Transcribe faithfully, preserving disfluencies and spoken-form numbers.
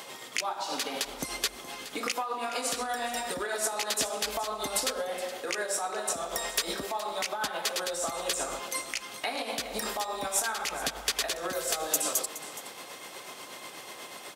watching things. You can follow me on Instagram at The Real Silento. You can follow me on Twitter at The Real Silento. And you can follow me on Vine at The Real Silento. And you can follow me on SoundCloud at The Real Silento.